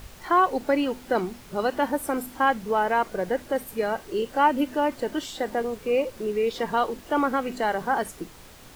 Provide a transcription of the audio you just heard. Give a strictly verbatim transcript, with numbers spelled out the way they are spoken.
यथा उपरि उक्तं भवतः संस्थाद्वारा प्रदत्तस्य एकाधिकचतुश्शतंके निवेशः उत्तमः विचारः अस्ति।